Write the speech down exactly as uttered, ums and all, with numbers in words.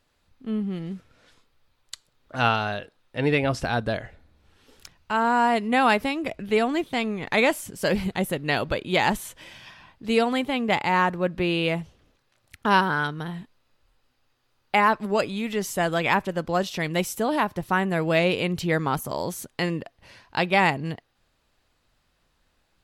Mm-hmm. Uh, anything else to add there? Uh, no, I think the only thing, I guess, so I said no, but yes. The only thing to add would be, um, at what you just said, like after the bloodstream, they still have to find their way into your muscles. And again,